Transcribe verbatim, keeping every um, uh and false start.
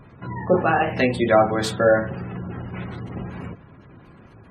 Goodbye. Thank you, Dog Whisperer.